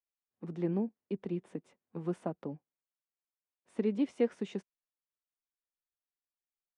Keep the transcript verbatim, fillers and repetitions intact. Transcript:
в длину и тридцать в высоту. Среди всех существ